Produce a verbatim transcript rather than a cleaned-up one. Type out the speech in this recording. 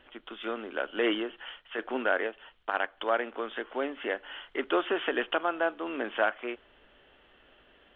Constitución y las leyes secundarias para actuar en consecuencia. Entonces se le está mandando un mensaje